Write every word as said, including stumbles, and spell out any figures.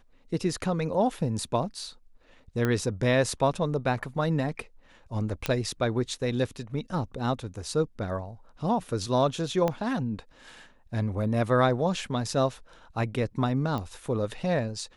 It is coming off in spots. There is a bare spot on the back of my neck, on the place by which they lifted me up out of the soap barrel, half as large as your hand. And whenever I wash myself, I get my mouth full of hairs,